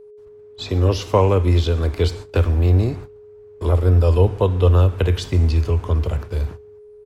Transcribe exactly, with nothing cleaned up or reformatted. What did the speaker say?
Si no es fa l'avís en aquest termini, l'arrendador pot donar per extingit el contracte.